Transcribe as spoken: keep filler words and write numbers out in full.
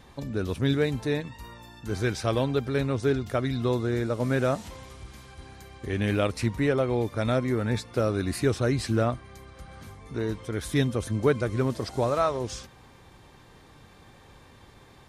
del dos mil veinte, desde el Salón de Plenos del Cabildo de La Gomera, en el archipiélago canario, en esta deliciosa isla de trescientos cincuenta kilómetros cuadrados,